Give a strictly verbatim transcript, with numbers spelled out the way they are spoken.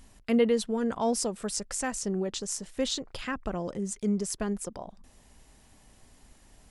and it is one also for success in which a sufficient capital is indispensable.